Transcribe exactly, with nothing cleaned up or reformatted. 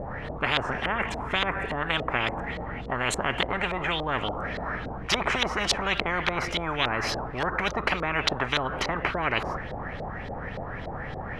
that has an act, fact, or an impact, and that's at the individual level. Decreased Interlake Air Base D U Is worked with the commander to develop ten products